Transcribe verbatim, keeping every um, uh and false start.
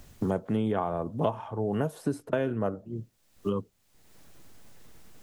مبنية على البحر ونفس ستايل مالديف.